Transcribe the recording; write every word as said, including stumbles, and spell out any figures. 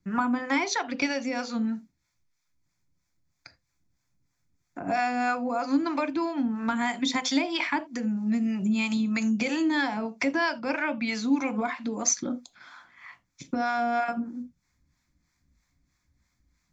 ما عملناهاش قبل كده دي اظن. أه واظن برضو ما ه- مش هتلاقي حد من يعني من جيلنا او كده جرب يزوره لوحده اصلا. ف